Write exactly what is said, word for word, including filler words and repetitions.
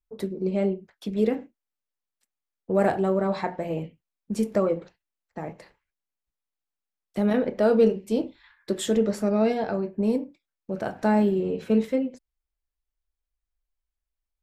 اللي هي الكبيرة، ورق لورا وحبهان، دي التوابل بتاعتها. تمام. التوابل دي تبشري بصلاية او اتنين وتقطعي فلفل